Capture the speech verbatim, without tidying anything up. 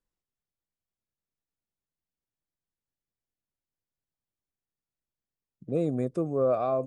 नहीं मैं तो आ,